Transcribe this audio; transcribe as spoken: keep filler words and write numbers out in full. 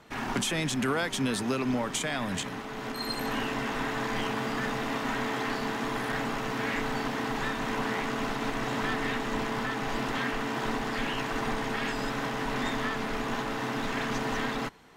But changing direction is a little more challenging.